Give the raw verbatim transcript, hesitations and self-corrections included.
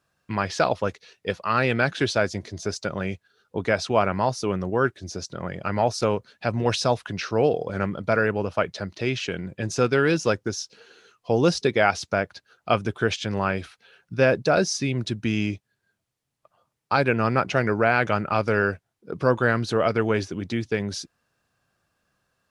myself. Like if I am exercising consistently, well, guess what? I'm also in the word consistently. I'm also have more self-control, and I'm better able to fight temptation. And so there is like this holistic aspect of the Christian life that does seem to be, I don't know, I'm not trying to rag on other programs or other ways that we do things.